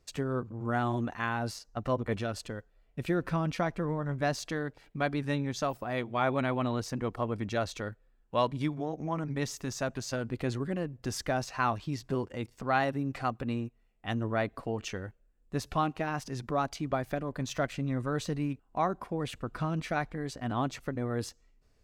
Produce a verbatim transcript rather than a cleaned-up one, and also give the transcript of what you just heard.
realm as a public adjuster. If you're a contractor or an investor, you might be thinking to yourself, hey, why would I want to listen to a public adjuster? Well, you won't want to miss this episode because we're going to discuss how he's built a thriving company and the right culture. This podcast is brought to you by Federal Construction University, our course for contractors and entrepreneurs.